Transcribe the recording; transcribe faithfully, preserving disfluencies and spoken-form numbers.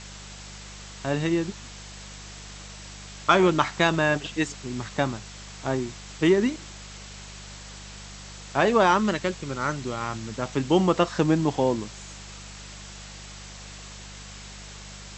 هل هي دي؟ ايوه المحكمة، مش اسم المحكمة. ايوه هي دي. ايوه يا عم انا اكلت من عنده يا عم، ده في البوم طخ منه خالص.